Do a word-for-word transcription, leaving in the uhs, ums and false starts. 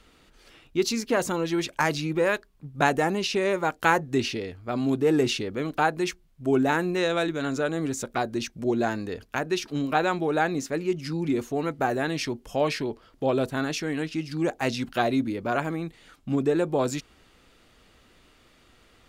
یه چیزی که اصلا راجبش عجیبه بدنشه و قدشه و مدلشه. ببین قدش بلنده ولی به نظر نمیرسه قدش بلنده، قدش اونقدر بلند نیست ولی یه جوریه، فرم بدنش و پاش و بالا تنش و اینا یه جور عجیب غریبیه، برای همین مدل بازی